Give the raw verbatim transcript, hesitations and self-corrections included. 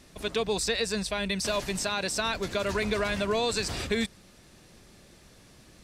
For double, Citizens found himself inside a sight. We've got a ring around the roses. Who's